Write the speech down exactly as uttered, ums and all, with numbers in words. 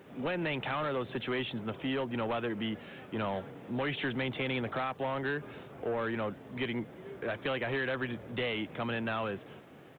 when they encounter those situations in the field, you know, whether it be, you know, moisture is maintaining in the crop longer, or, you know, getting, I feel like I hear it every day coming in now is,